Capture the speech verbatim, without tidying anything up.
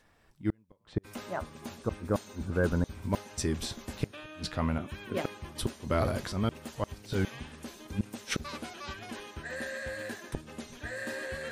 your inboxes. Yeah. Got the Gardens of Ebony, Tibbs, King's coming up. We're yeah. going to talk about that because I know quite soon.